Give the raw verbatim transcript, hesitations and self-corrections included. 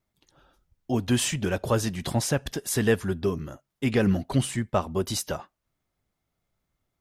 Au-dessus de la croisée du transept s'élève le dôme, également conçu par Bautista.